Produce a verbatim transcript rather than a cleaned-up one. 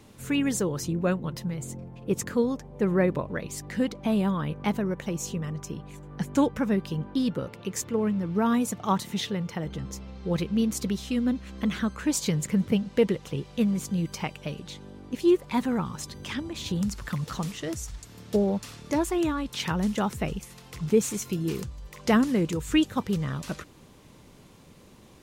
Free resource you won't want to miss. It's called The Robot Race. Could A I ever replace humanity? A thought-provoking ebook exploring the rise of artificial intelligence, what it means to be human, and how Christians can think biblically in this new tech age. If you've ever asked, can machines become conscious? Or does A I challenge our faith? This is for you. Download your free copy now at